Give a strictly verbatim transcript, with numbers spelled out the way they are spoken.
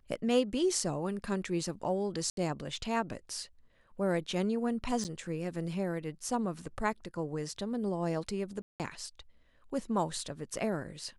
It may be so in countries of old established habits, where a genuine peasantry have inherited some of the practical wisdom and loyalty of the past, with most of its errors.